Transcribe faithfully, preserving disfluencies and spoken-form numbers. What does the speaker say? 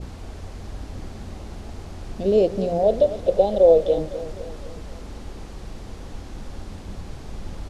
Летний отдых в Таганроге.